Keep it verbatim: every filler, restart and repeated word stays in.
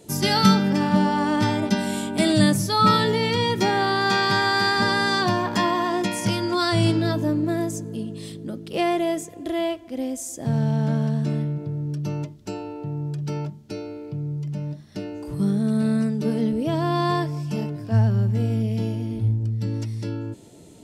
Se ahogar en la soledad, si no hay nada más y no quieres regresar.